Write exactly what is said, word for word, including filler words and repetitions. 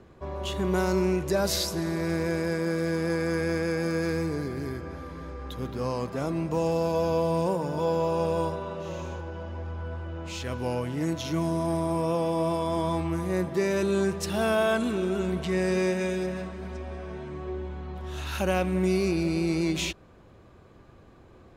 که من دست تو دادم باش، شبای جام دلتنگه حرم میش